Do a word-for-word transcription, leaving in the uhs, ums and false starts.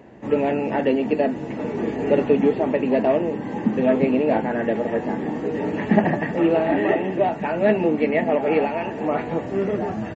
Dengan adanya kita bertujuh sampai tiga tahun dengan kayak gini nggak akan ada perpecahan. Kehilangan enggak, kangen mungkin ya, kalau kehilangan maaf.